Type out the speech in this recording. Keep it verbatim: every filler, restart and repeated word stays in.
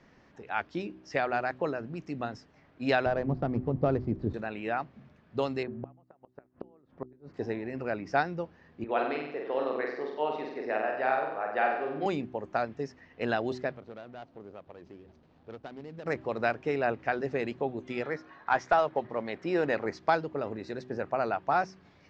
Aquí se hablará con las víctimas y hablaremos también con toda la institucionalidad, donde vamos a mostrar todos los procesos que se vienen realizando, igualmente todos los restos óseos que se han hallado, hallazgos muy importantes en la búsqueda de personas dadas por desaparecidas. Pero también es de recordar que el alcalde Federico Gutiérrez ha estado comprometido en el respaldo con la Jurisdicción Especial para la Paz,